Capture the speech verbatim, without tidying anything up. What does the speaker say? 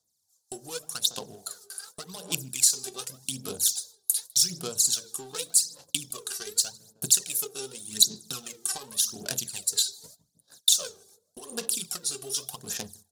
or WordPress dot org, or it might even be something like an eBurst. ZooBurst is a great ebook creator, particularly for early years and early primary school educators. So, what are the key principles of publishing?